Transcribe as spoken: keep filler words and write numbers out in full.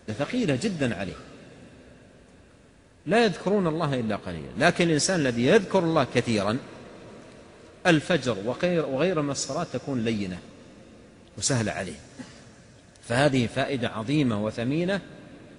ثقيلة جدا عليه، لا يذكرون الله إلا قليلا. لكن الإنسان الذي يذكر الله كثيرا الفجر وغير من الصلاة تكون لينة وسهلة عليه. فهذه فائدة عظيمة وثمينة